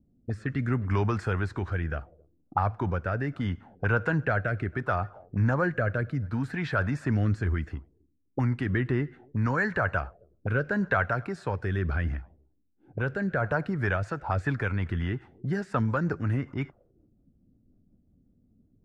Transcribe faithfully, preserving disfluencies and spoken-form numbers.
City group global service को खरीदा। आपको बता दें कि रतन टाटा के पिता नवल टाटा की दूसरी शादी सिमोन से हुई थी। उनके बेटे नोएल टाटा रतन टाटा के सौतेले भाई हैं। रतन टाटा की विरासत हासिल करने के लिए यह संबंध उन्हें एक